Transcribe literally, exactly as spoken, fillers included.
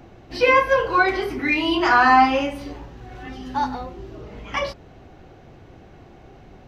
She has some gorgeous green eyes. Uh-oh.